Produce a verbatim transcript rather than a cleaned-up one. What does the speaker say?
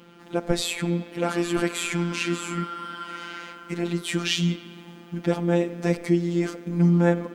la passion et la résurrection de Jésus. Et la liturgie nous permet d'accueillir nous-mêmes